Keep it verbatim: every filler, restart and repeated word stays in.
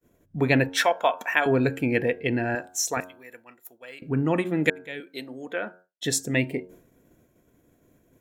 we're going to chop up how we're looking at it in a slightly weird and wonderful way. We're not even going to go in order, just to make it